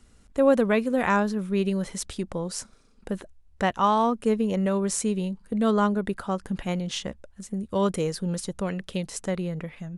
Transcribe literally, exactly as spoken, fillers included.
There were the regular hours of reading with his pupils, but that all giving and no receiving could no longer be called companionship, as in the old days when Mister Thornton came to study under him.